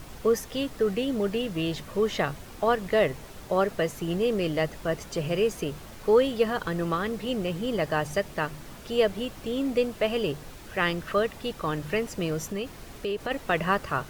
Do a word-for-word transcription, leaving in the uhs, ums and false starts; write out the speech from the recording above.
उसकी तुडी मुडी वेशभूषा और गर्द और पसीने में लथपथ चेहरे से कोई यह अनुमान भी नहीं लगा सकता कि अभी तीन दिन पहले फ्रैंकफर्ट की कॉन्फ्रेंस में उसने पेपर पढ़ा था।